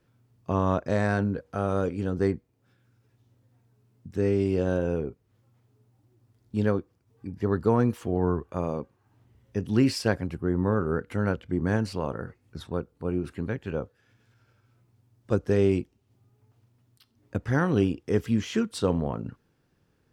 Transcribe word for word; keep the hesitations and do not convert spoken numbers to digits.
uh, and uh, you know they they uh, you know they were going for uh, at least second degree murder. It turned out to be manslaughter, is what what he was convicted of. But they apparently, if you shoot someone